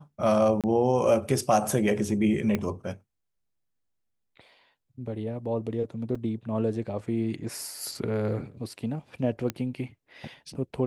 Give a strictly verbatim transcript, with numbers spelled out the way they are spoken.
अ, वो अ, किस पाथ से गया किसी भी नेटवर्क पे। बढ़िया, बहुत बढ़िया। तुम्हें तो डीप नॉलेज है काफ़ी इस अ, उसकी ना, नेटवर्किंग की। तो